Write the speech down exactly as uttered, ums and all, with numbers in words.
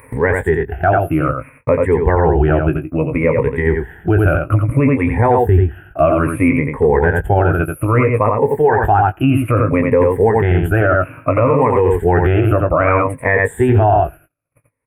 rested, healthier uh, Joe Burrow will be able to, will be able to do with a completely healthy uh, receiving core. That's part of the three o'clock, well, four o'clock Eastern window, four games there. Another one of those four games are Browns at Seahawks.